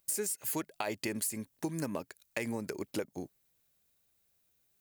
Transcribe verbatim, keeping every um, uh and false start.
Pulses food ꯑꯥꯏꯇꯦꯝꯁꯤꯡ ꯄꯨꯝꯅꯃꯛ ꯑꯩꯉꯣꯟꯗ ꯎꯠꯂꯛꯎ꯫